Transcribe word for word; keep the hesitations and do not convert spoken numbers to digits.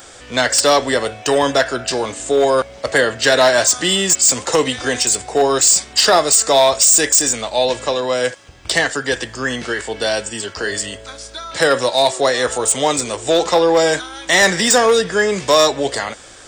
Next up, we have a Doernbecher Jordan four, a pair of Jedi S Bs, some Kobe Grinches of course, Travis Scott sixes in the olive colorway, can't forget the green Grateful Deads, these are crazy, pair of the Off-White Air Force Ones in the Volt colorway, and these aren't really green, but we'll count it.